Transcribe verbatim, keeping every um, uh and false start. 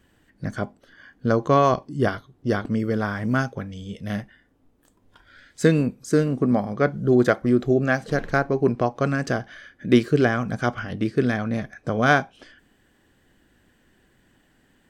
นะครับแล้วก็อยากอยากมีเวลามากกว่านี้นะซึ่งซึ่งคุณหมอก็ดูจาก YouTube นะคาดว่าคุณป๊อกก็น่าจะดีขึ้นแล้วนะครับหายดีขึ้นแล้วเนี่ยแต่ว่า